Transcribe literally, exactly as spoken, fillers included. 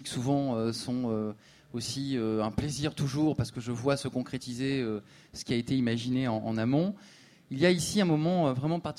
souvent euh, sont euh, aussi euh, un plaisir toujours, parce que je vois se concrétiser euh, ce qui a été imaginé en, en amont. Il y a ici un moment euh, vraiment particulier